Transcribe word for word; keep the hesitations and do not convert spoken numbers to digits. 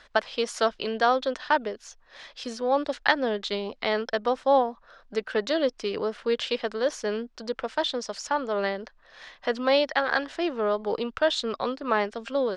but his self-indulgent habits, his want of energy, and, above all, the credulity with which he had listened to the professions of Sunderland, had made an unfavourable impression on the mind of Lewis.